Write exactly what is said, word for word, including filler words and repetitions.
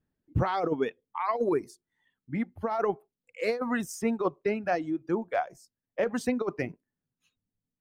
proud of it. Always be proud of every single thing that you do, guys. Every single thing.